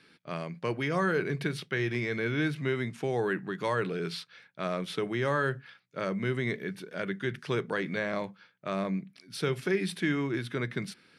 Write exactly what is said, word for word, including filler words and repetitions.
Um, but we are anticipating, and it is moving forward regardless. Uh, so we are uh, moving it at a good clip right now. Um, so phase two is going to consist